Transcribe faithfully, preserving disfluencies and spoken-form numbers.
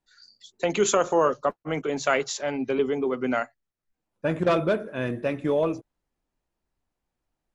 Thank you, sir, for coming to Insights and delivering the webinar. Thank you, Albert, and thank you all.